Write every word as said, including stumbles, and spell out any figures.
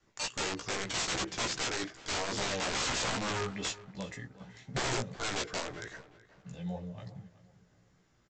Screenplay, just like a T-study. Just a lot cheaper. They probably make it. Yeah, more than likely.